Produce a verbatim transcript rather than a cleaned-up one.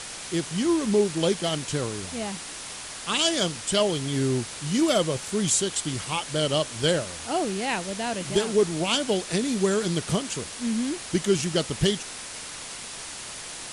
if you remove Lake Ontario, yeah. I am telling you, you have a three sixty hotbed up there. Oh, yeah, without a doubt. That would rival anywhere in the country. Mm-hmm. Because you've got the Patriots.